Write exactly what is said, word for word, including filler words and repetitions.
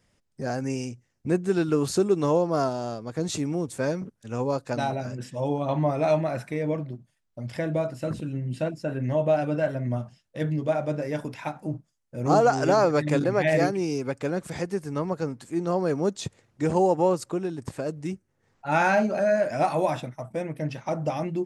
يعني ندي اللي وصل له ان هو ما ما كانش يموت، فاهم؟ اللي هو لا كان. لا بس هو هم لا هم اذكياء برضو. انت متخيل بقى تسلسل المسلسل ان هو بقى بدأ لما ابنه بقى بدأ ياخد حقه، اه روب، لا لا، ويبدأ يعمل بكلمك محارب. يعني بكلمك في حتة ان هما كانوا متفقين ان هو ما يموتش. جه هو بوظ كل الاتفاقات دي. ايوه ايوه، لا هو عشان حرفيا ما كانش حد عنده